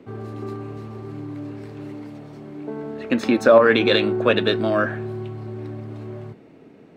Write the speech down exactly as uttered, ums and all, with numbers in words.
As you can see, it's already getting quite a bit more